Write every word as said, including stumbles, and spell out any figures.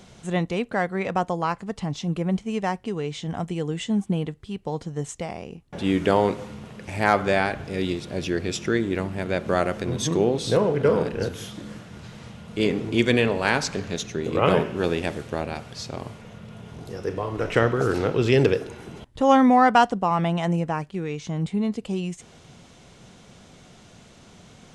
President Dave Gregory about the lack of attention given to the evacuation of the Aleutians Native people to this day. You don't have that as your history? You don't have that brought up in the mm-hmm. schools? No, we don't. Uh, That's in, even in Alaskan history, right. You don't really have it brought up. So, yeah, they bombed Dutch Harbor, and that was the end of it. To learn more about the bombing and the evacuation, tune into K U C.